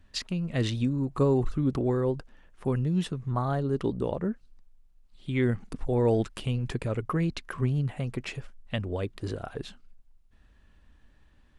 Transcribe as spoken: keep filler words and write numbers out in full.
asking as you go through the world for news of my little daughter?" Here the poor old king took out a great green handkerchief and wiped his eyes.